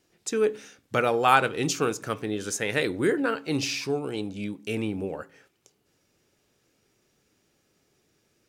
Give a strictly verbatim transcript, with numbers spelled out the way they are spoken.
to it. But a lot of insurance companies are saying, hey, we're not insuring you anymore.